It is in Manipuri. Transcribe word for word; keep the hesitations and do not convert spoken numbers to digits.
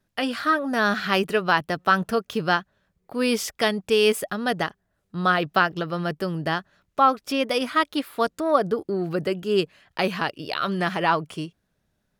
ꯑꯩꯍꯥꯛꯅ ꯍꯥꯏꯗ꯭ꯔꯕꯥꯗꯇ ꯄꯥꯡꯊꯣꯛꯈꯤꯕ ꯀ꯭ꯋꯤꯖ ꯀꯟꯇꯦꯁ꯭ꯠ ꯑꯃꯗ ꯃꯥꯏꯄꯥꯛꯂꯕ ꯃꯇꯨꯡꯗ ꯄꯥꯎꯆꯦꯗ ꯑꯩꯍꯥꯛꯀꯤ ꯐꯣꯇꯣ ꯑꯗꯨ ꯎꯕꯗꯒꯤ ꯑꯩꯍꯥꯛ ꯌꯥꯝꯅ ꯍꯔꯥꯎꯈꯤ ꯫